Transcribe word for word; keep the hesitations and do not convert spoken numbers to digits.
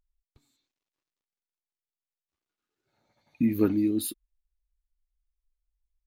Ivanios